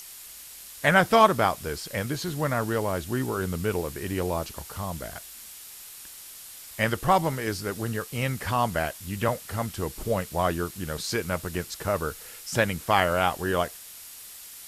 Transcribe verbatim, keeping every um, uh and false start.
And I thought about this, and this is when I realized we were in the middle of ideological combat. And the problem is that when you're in combat, you don't come to a point while you're, you know, sitting up against cover, sending fire out, where you're like,